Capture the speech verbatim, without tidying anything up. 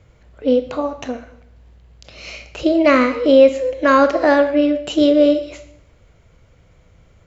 reporter. Tina is not a real T V